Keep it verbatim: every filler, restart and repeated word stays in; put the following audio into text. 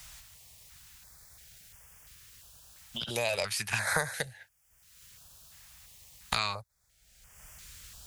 لا لا مش ده. اه.